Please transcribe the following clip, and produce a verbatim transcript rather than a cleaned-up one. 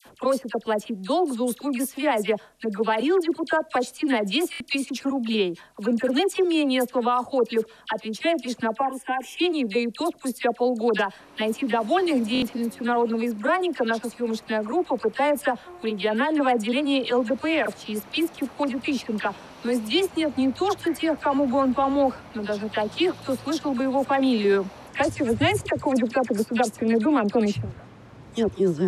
Просит оплатить долг за услуги связи. Наговорил депутат почти на десять тысяч рублей. В интернете менее словоохотлив. Отвечает лишь на пару сообщений, да и то спустя полгода. Найти довольных деятельностью народного избранника наша съемочная группа пытается у регионального отделения эл дэ пэ эр, в чьи списки входит Ищенко. Но здесь нет не то, что тех, кому бы он помог, но даже таких, кто слышал бы его фамилию. Кстати, вы знаете такого депутата Государственной Думы Антона Ищенко? Нет, не знаю.